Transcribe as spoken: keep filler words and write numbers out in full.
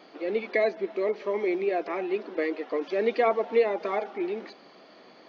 यानी कि cash withdrawal from any Aadhaar link bank account, यानी कि आप अपने आधार लिंक